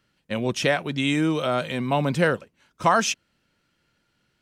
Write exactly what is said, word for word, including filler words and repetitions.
and we'll chat with you uh, in momentarily. Car